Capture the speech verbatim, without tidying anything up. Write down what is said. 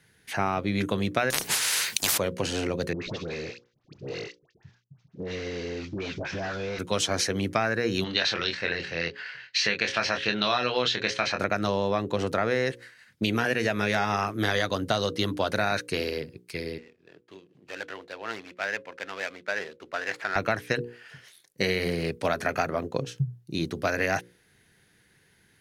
a vivir con mi padre y fue pues eso es lo que te dije que eh, eh, empecé a ver cosas en mi padre y un día se lo dije, le dije sé que estás haciendo algo, sé que estás atracando bancos otra vez. Mi madre ya me había, me había contado tiempo atrás que, que tú, yo le pregunté, bueno, ¿y mi padre por qué no ve a mi padre? Tu padre está en la cárcel eh, por atracar bancos y tu padre hace